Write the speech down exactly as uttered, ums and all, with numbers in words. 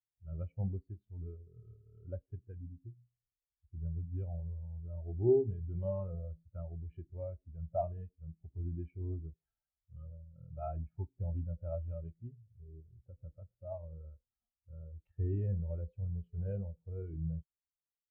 on a vachement bossé sur le, l'acceptabilité. C'est bien beau de dire on, on veut un robot, mais demain, euh, si tu as un robot chez toi qui vient te parler, qui vient te proposer des choses, euh, bah, il faut que tu aies envie d'interagir avec lui. Et ça, ça passe par euh, euh, créer une relation émotionnelle entre une machine